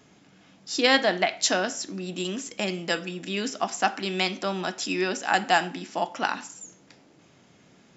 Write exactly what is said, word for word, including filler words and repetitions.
Here the lectures readings and the reviews of supplemental materials are done before class